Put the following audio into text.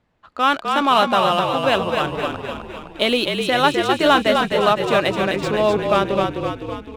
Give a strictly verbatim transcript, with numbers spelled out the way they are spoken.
samalla tavalla kuin velhovan. Eli sellaisissa tilanteissa, kun lapsi on esimerkiksi loukkaantunut